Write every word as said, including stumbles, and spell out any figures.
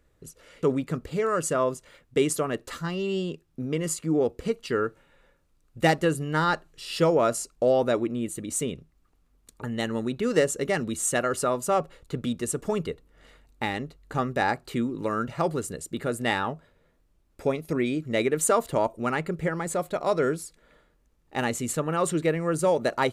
So we compare ourselves based on a tiny, minuscule picture that does not show us all that needs to be seen. And then when we do this, again, we set ourselves up to be disappointed and come back to learned helplessness, because now, point three, negative self-talk, when I compare myself to others and I see someone else who's getting a result that I